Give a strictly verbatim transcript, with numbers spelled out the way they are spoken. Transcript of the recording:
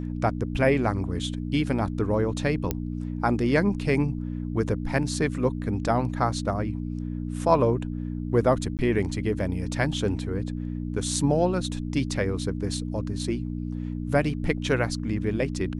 that the play languished even at the royal table, and the young king, with a pensive look and downcast eye, followed, without appearing to give any attention to it, the smallest details of this odyssey, very picturesquely related